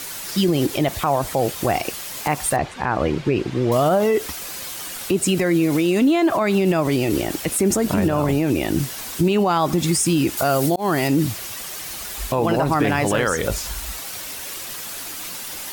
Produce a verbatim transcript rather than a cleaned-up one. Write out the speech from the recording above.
healing in a powerful way. X X Allie. Wait, what? It's either you reunion or you no reunion. It seems like you I know. no reunion. Meanwhile, did you see uh, Lauren, oh, one Lauren's of the harmonizers? Hilarious.